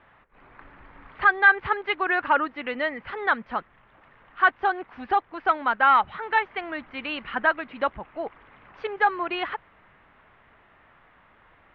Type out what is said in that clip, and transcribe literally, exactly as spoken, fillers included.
산남 삼지구를 가로지르는 산남천. 하천 구석구석마다 황갈색 물질이 바닥을 뒤덮었고 침전물이 하...